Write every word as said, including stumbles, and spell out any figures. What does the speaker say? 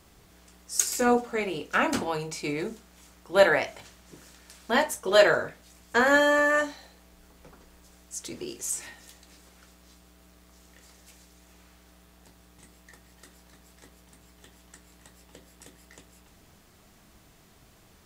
So pretty. I'm going to glitter it. Let's glitter. Uh, let's do these.